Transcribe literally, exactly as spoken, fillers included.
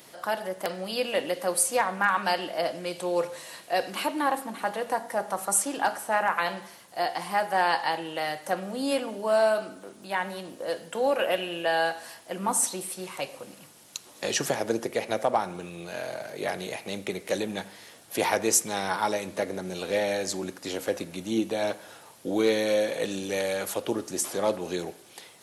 قرض تمويل لتوسيع معمل ميدور. بنحب نعرف من حضرتك تفاصيل أكثر عن هذا التمويل ويعني دور المصري فيه حيكون ايه؟ شوفي حضرتك، احنا طبعا من يعني احنا يمكن اتكلمنا في حديثنا على انتاجنا من الغاز والاكتشافات الجديدة وفاتورة الاستيراد وغيره.